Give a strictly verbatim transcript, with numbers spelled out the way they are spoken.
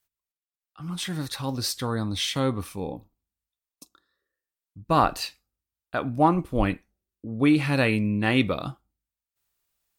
I'm not sure if I've told this story on the show before, but at one point we had a neighbor